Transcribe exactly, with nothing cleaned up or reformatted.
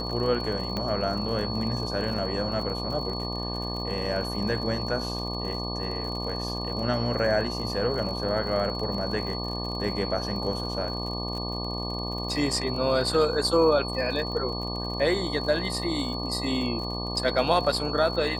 puro del que venimos hablando es muy necesario en la vida de una persona, porque eh, al fin de cuentas este, pues es un amor real y sincero que no se va a acabar por más de que, de que pasen cosas, ¿sabes? Sí, sí, no, eso, eso al final es, pero, hey, ¿qué tal y si, y si sacamos a pasar un rato ahí,